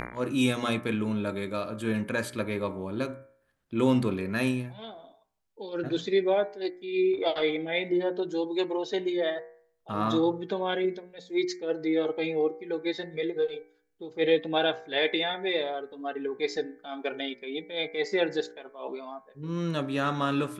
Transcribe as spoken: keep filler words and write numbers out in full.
और ईएमआई पे लोन लगेगा, जो इंटरेस्ट लगेगा वो अलग। लोन तो लेना ही है। हाँ, और है? दूसरी बात है कि ईएमआई दिया तो जॉब के भरोसे लिया है। अब जॉब हाँ। भी तुम्हारी तुमने स्विच कर दी और कहीं और की लोकेशन मिल गई, तो फिर तुम्हारा फ्लैट यहाँ पे है और तुम्हारी लोकेशन काम करने की कहीं पे है, कैसे एडजस्ट कर पाओगे वहां पे? हम्म अब यहाँ मान लो